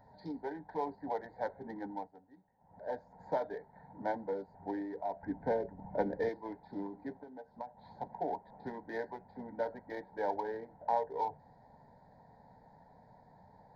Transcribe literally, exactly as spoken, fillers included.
very closely what is happening in Mozambique. As S A D C members, we are prepared and able to give them as much support to be able to navigate their way out of